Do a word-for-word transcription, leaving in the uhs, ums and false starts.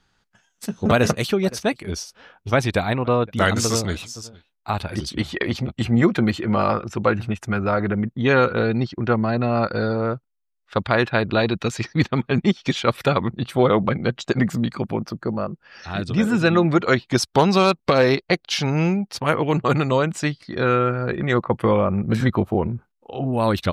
Wobei das Echo jetzt weg ist. Ich weiß nicht, der ein oder die Nein, andere... Nein, ist es nicht. Ah, da ist ich, ich, ich, ich mute mich immer, sobald ich nichts mehr sage, damit ihr äh, nicht unter meiner äh, Verpeiltheit leidet, dass ich es wieder mal nicht geschafft habe, mich vorher um mein ständiges Mikrofon zu kümmern. Also, Diese Sendung wird euch gesponsert bei Action zwei Euro neunundneunzig äh, In-Ear-Kopfhörern mit Mikrofon. Oh wow, ich glaube,